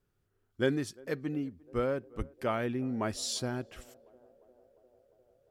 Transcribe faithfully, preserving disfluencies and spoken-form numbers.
Then this ebony bird beguiling my sad